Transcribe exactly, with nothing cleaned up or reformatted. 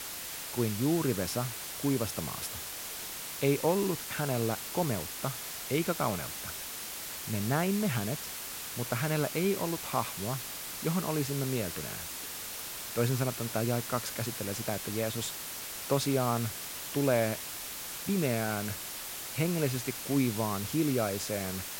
kuin juuri Vesa kuivasta maasta. Ei ollut hänellä komeutta eikä kauneutta. Me näimme hänet, mutta hänellä ei ollut hahmoa, johon olisimme mieltyneet. Toisin sanottuna tämä jae kaksi käsittelee sitä, että Jeesus tosiaan tulee pimeään, hengellisesti kuivaan, hiljaiseen,